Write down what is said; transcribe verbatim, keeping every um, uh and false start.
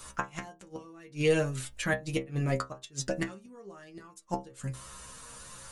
I had the low idea of trying to get him in my clutches, but now you are lying, now it's all different.